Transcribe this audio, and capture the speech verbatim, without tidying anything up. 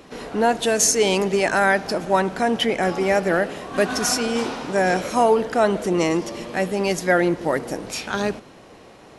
Not just seeing the art of one country or the other, but to see the whole continent, I think is very important. I